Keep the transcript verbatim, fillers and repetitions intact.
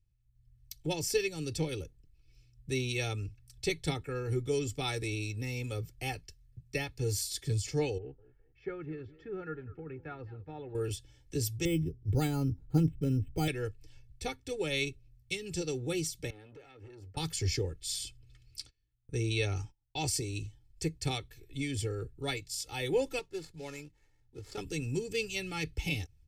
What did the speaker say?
while sitting on the toilet. The um, TikToker, who goes by the name of at Dapist Control, showed his two hundred forty thousand followers this big brown huntsman spider tucked away into the waistband of his boxer shorts. The uh, Aussie TikTok user writes, "I woke up this morning with something moving in my pants.